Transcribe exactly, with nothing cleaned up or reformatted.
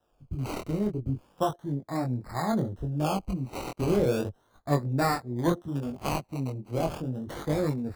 be scared, to be fucking uncommon, to not be scared of not looking and acting and dressing and saying the